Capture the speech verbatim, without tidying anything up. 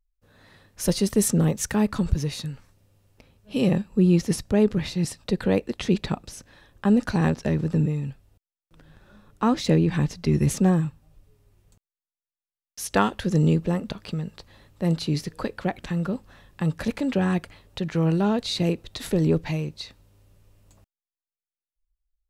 such as this night sky composition. Here we use the spray brushes to create the treetops and the clouds over the moon. I'll show you how to do this now. Start with a new blank document, then choose the quick rectangle and click and drag to draw a large shape to fill your page.